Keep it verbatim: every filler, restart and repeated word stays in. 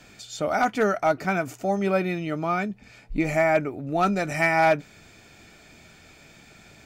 So after uh, kind of formulating in your mind, you had one that had